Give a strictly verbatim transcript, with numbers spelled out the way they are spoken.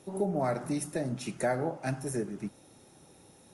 Trabajó como artista en Chicago antes de dedicarse a la actuación.